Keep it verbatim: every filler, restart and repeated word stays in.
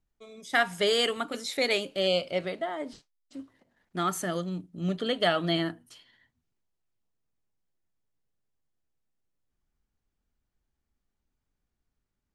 um chaveiro, uma coisa diferente. É, é verdade. Nossa, um- muito legal, né?